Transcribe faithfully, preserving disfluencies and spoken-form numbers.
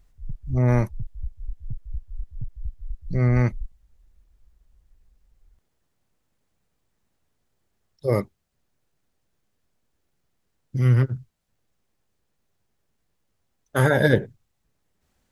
Hmm, hmm, doğru. Hı hı. Aha, evet.